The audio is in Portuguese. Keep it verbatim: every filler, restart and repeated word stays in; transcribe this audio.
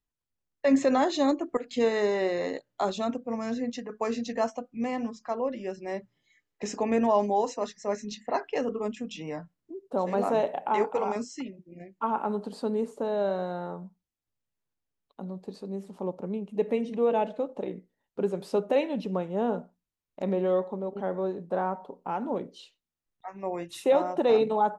Tem que ser na janta, porque a janta, pelo menos, a gente, depois a gente gasta menos calorias, né? Porque se comer no almoço, eu acho que você vai sentir fraqueza durante o dia. Então, Sei mas lá. é Eu, pelo a, a, menos, sinto, né? a, a nutricionista, a nutricionista falou pra mim que depende do horário que eu treino. Por exemplo, se eu treino de manhã, é melhor eu comer o carboidrato à noite. À noite. Se eu Ah, tá. treino à